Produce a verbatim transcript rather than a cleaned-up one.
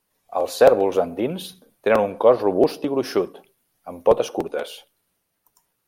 Els cérvols andins tenen un cos robust i gruixut, amb potes curtes.